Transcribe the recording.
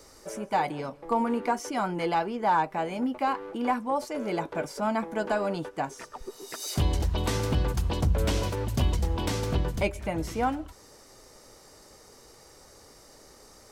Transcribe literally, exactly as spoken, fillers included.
Universitario, comunicación de la vida académica y las voces de las personas protagonistas. Extensión